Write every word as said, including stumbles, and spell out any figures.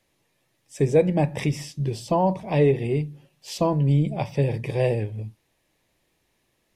Ces animatrices de centres aérés s'ennuient à faire grève.